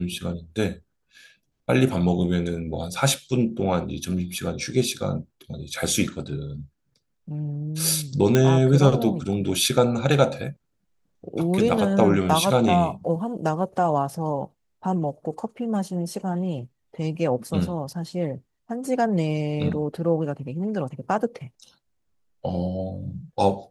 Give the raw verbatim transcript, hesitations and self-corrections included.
점심시간인데 빨리 밥 먹으면은 뭐 한 사십 분 동안 이 점심시간, 휴게 시간 동안 잘 수 있거든. 음, 아, 너네 회사도 그러면 그 정도 시간 할애가 돼? 밖에 나갔다 우리는 오려면 나갔다, 시간이, 어, 한, 나갔다 와서 밥 먹고 커피 마시는 시간이 되게 응, 없어서 사실 한 시간 응. 내로 들어오기가 되게 힘들어. 되게 빠듯해. 어, 아,